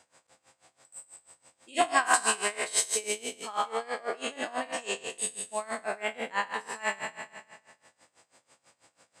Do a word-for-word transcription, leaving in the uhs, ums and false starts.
You don't have to be rich, skinny, popular, or even own a cape to perform a random act of kindness.